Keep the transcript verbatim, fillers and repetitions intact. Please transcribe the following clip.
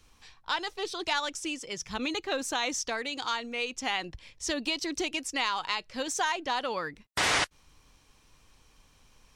Unofficial Galaxies is coming to COSI starting on May tenth. So get your tickets now at cosi dot org.